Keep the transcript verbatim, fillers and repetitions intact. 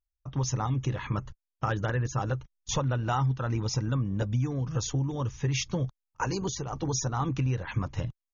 वसलाम की रहमत, ताजदार रिसालत सल्लल्लाहु अलैहि वसल्लम नबियों, रसूलों और फरिश्तों अलैहिस्सलातु वस्सलाम के लिए रहमत है।